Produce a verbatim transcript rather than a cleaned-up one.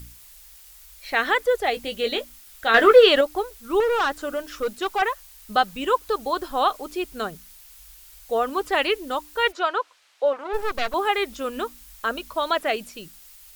সাহায্য চাইতে গেলে কারোরই এরকম রূঢ় আচরণ সহ্য করা বা বিরক্ত বোধ হওয়া উচিত নয়। কর্মচারীর ন্যক্কারজনক ও রূঢ় ব্যবহারের জন্য আমি ক্ষমা চাইছি।